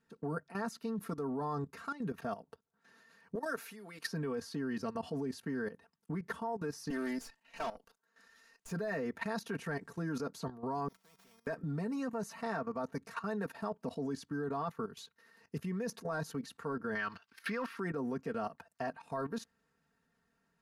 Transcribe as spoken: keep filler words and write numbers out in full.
we're asking for the wrong kind of help. We're a few weeks into a series on the Holy Spirit. We call this series Help. Today, Pastor Trent clears up some wrong thinking that many of us have about the kind of help the Holy Spirit offers. If you missed last week's program, feel free to look it up at Harvest